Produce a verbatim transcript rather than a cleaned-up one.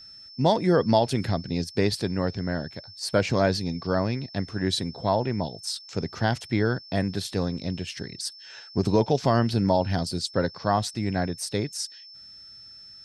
Malt Europe Malting Company is based in North America, specializing in growing and producing quality malts for the craft beer and distilling industries, with local farms and malt houses spread across the United States